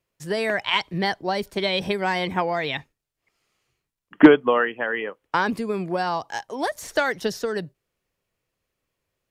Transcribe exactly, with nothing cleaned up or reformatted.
there at MetLife today. Hey, Ryan, how are you? Good, Lori. How are you? I'm doing well. Uh, let's start just sort of